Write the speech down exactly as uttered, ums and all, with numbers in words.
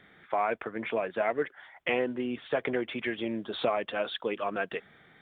five provincialized average, and the secondary teachers union decide to escalate on that day.